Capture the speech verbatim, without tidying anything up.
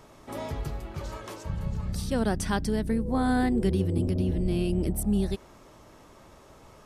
Kia ora tātou everyone. Good evening, good evening. It's me.